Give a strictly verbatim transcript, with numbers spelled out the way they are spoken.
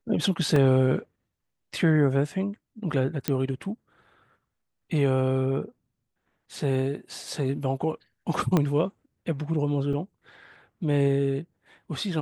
Il me semble que c'est euh, Theory of Everything, donc la, la théorie de tout. Et euh, c'est, c'est ben encore, encore une fois, il y a beaucoup de romances dedans. Mais aussi,